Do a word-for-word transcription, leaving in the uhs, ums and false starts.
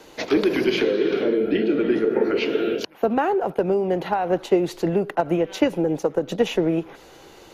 in the judiciary and indeed in the legal profession. The man of the moment, however, chose to look at the achievements of the judiciary